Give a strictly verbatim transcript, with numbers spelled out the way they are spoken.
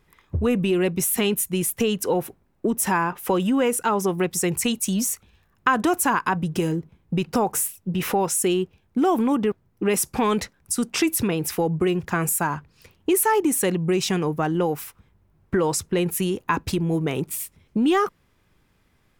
wey be represent the state of Utah for U S House of Representatives, her daughter Abigail be talks before say love no dey respond to treatment for brain cancer. Inside the celebration of her love plus plenty happy moments, Mia